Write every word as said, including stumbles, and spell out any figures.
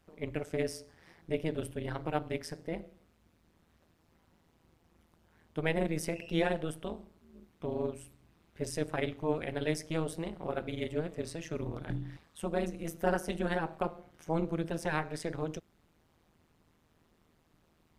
Interface देखिए दोस्तों, यहाँ पर आप देख सकते हैं, तो मैंने रीसेट किया है दोस्तों, तो फिर से फाइल को एनालाइज किया उसने और अभी ये जो है फिर से शुरू हो रहा है। सो so गाइज इस तरह से जो है आपका फ़ोन पूरी तरह से हार्ड रीसेट हो चुका